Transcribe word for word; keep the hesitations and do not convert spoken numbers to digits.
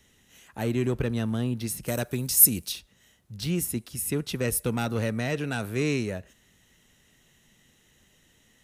Aí ele olhou pra minha mãe e disse que era apendicite. Disse que se eu tivesse tomado o remédio na veia,